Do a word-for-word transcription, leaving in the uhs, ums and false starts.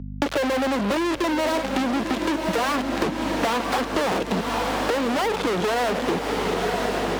fenômenos bem generativos de desgaste da face. Os mais suggestos